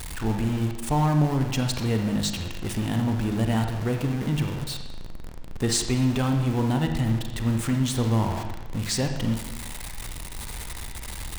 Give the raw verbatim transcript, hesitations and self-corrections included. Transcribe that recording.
It will be far more justly administered if the animal be let out at regular intervals. This being done, he will not attempt to infringe the law, except in